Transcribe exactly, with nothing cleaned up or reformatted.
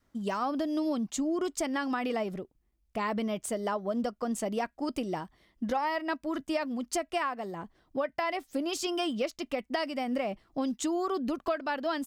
ಯಾವ್ದನ್ನೂ ಒಂಚೂರೂ ಚೆನ್ನಾಗ್ ಮಾಡಿಲ್ಲ ಇವ್ರು. ಕ್ಯಾಬಿನೆಟ್ಸೆಲ್ಲ ಒಂದಕ್ಕೊಂದ್ ಸರ್ಯಾಗ್ ಕೂತಿಲ್ಲ, ಡ್ರಾಯರ್‌ನ ಪೂರ್ತಿಯಾಗ್ ಮುಚ್ಚಕ್ಕೇ ಆಗಲ್ಲ. ಒಟ್ಟಾರೆ ಫಿನಿಷಿಂಗೇ ಎಷ್ಟ್ ಕೆಟ್ದಾಗಿದೆ ಅಂದ್ರೆ ಒಂಚೂರೂ ದುಡ್ಡ್ ಕೊಡ್ಬಾರ್ದು ಅನ್ಸತ್ತೆ.